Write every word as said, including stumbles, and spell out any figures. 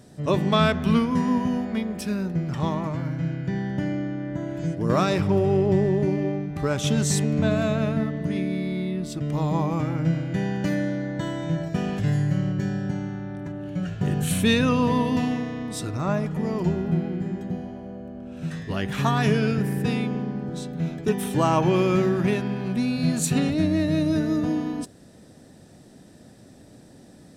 of my Bloomington heart, where I hold precious memories apart. It fills and I grow like higher things that flower in these hills.